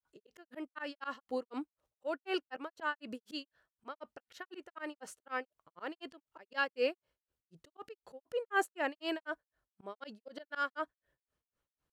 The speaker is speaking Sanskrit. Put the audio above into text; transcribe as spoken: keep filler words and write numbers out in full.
एकघण्टायाः पूर्वं होटेल्कर्मचारिभिः मम प्रक्षालितानि वस्त्राणि आनेतुम् अयाचे, इतोऽपि कोपि नास्ति। अनेन मम योजनाः